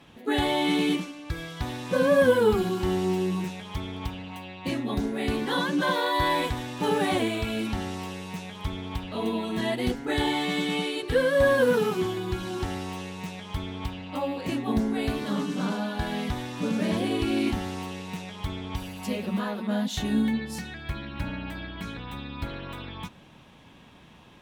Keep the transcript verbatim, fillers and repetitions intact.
Rain, ooh, it won't rain on my parade. Oh, let it rain, ooh, oh, it won't rain on my parade. Take a mile of my shoes.